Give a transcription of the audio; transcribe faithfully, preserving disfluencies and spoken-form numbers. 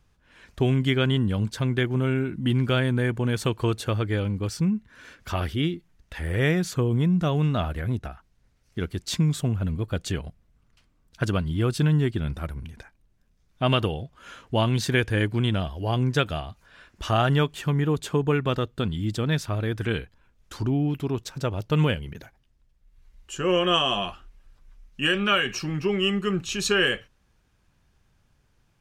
동기간인 영창대군을 민가에 내보내서 거처하게 한 것은 가히 대성인다운 아량이다, 이렇게 칭송하는 것 같지요. 하지만 이어지는 얘기는 다릅니다. 아마도 왕실의 대군이나 왕자가 반역 혐의로 처벌받았던 이전의 사례들을 두루두루 찾아봤던 모양입니다. 전하, 옛날 중종 임금 치세에